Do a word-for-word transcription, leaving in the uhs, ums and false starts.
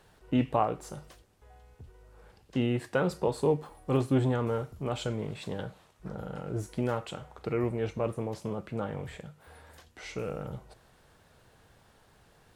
i palce. I w ten sposób rozluźniamy nasze mięśnie zginacze, które również bardzo mocno napinają się przy